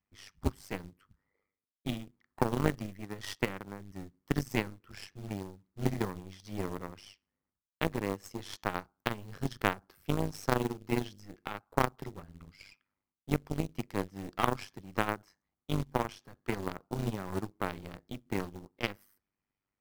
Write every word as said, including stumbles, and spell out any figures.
por cento e com uma dívida externa de trezentos mil milhões de euros. A Grécia está em resgate financeiro desde há quatro anos e a política de austeridade imposta pela União Europeia e pelo F